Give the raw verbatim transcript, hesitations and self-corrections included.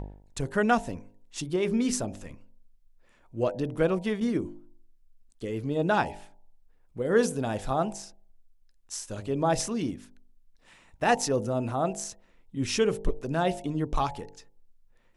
Took her nothing. She gave me something. What did Gretel give you? Gave me a knife. Where is the knife, Hans? Stuck in my sleeve. That's ill done, Hans. You should have put the knife in your pocket.